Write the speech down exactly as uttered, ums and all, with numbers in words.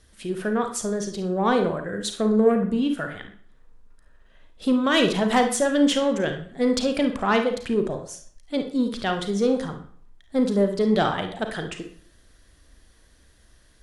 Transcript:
few for not soliciting wine orders from Lord B for him. He might have had seven children, and taken private pupils, and eked out his income, and lived and died a country